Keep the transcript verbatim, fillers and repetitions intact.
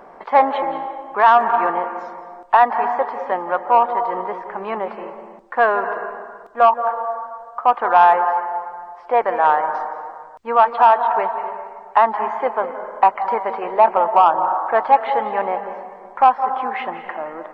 Attention, ground units. Anti-citizen reported in this community. Code, lock, cauterize, stabilize. You are charged with anti-civil activity level one, protection units, prosecution code.